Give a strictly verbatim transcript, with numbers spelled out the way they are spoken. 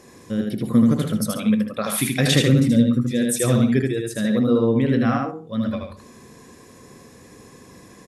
Uh, tipo con quattro canzoni mettevo traffic, cioè continuo in continuazione, in continuazione. Quando mi allenavo o andavo a